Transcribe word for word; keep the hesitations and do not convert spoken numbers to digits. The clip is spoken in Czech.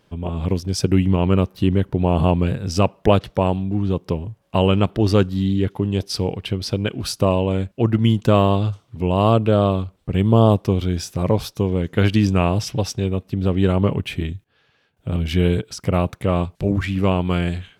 A hrozně se dojímáme nad tím, jak pomáháme. Zaplať pánbůh za to. Ale na pozadí jako něco, o čem se neustále odmítá vláda, primátoři, starostové, každý z nás vlastně nad tím zavíráme oči, že zkrátka používáme